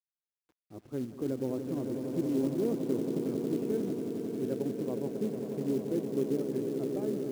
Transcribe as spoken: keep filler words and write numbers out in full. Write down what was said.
Après une collaboration avec Stevie Wonder sur Superstition et l'aventure avortée du trio Bed Modern and Appetite,